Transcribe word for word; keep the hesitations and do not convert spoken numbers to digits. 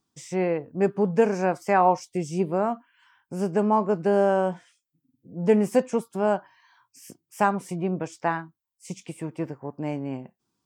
ще ме поддържа все още жива, за да мога да, да не се чувства само с един баща. Всички си отидаха от нейния